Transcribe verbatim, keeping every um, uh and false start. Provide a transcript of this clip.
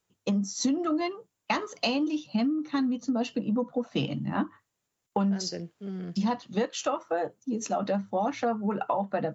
Entzündungen ganz ähnlich hemmen kann wie zum Beispiel Ibuprofen. Ja? Und mhm. die hat Wirkstoffe, die jetzt laut der Forscher wohl auch bei der